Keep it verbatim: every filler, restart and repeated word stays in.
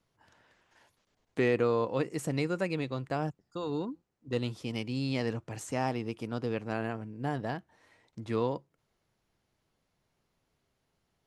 Pero o- esa anécdota que me contabas tú de la ingeniería, de los parciales, de que no te perdonaban nada, yo